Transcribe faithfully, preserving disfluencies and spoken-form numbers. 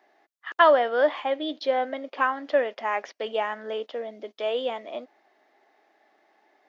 However, heavy German counterattacks began later in the day and in